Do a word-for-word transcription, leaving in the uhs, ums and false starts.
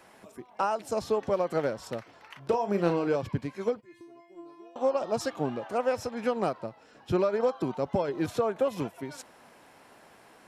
Alza sopra la traversa, dominano gli ospiti che colpiscono con la, la seconda traversa di giornata. Sulla ribattuta poi il solito Zuffi.